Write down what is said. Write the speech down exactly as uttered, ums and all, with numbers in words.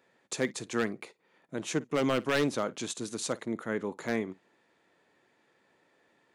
take to drink, and should blow my brains out just as the second cradle came.